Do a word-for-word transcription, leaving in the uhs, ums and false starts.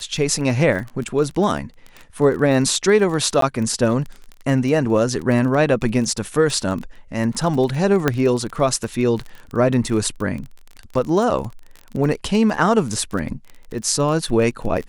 chasing a hare, which was blind, for it ran straight over stock and stone, and the end was it ran right up against a fir stump and tumbled head over heels across the field right into a spring. But lo, when it came out of the spring, it saw its way quite